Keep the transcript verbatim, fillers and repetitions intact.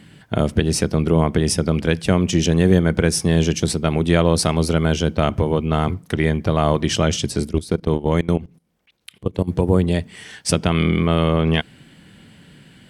v päťdesiatom druhom a päťdesiatom treťom Čiže nevieme presne, že čo sa tam udialo. Samozrejme, že tá pôvodná klientela odišla ešte cez druhú svetovú vojnu. Potom po vojne sa tam nejak